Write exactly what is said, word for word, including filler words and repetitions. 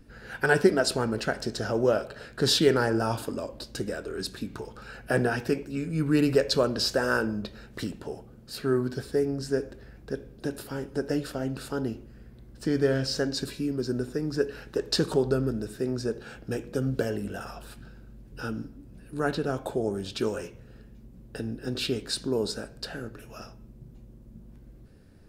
And I think that's why I'm attracted to her work, because she and I laugh a lot together as people. And I think you, you really get to understand people through the things that, that, that, find, that they find funny, through their sense of humour and the things that, that tickle them and the things that make them belly laugh. Um, right at our core is joy, and, and she explores that terribly well.